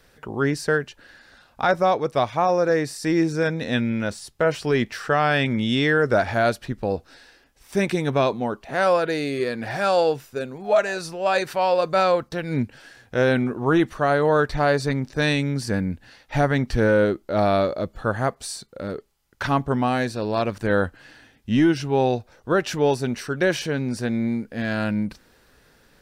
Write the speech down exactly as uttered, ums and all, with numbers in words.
research. I thought with the holiday season in an especially trying year that has people thinking about mortality and health and what is life all about, and and reprioritizing things and having to uh, uh, perhaps uh, compromise a lot of their usual rituals and traditions and and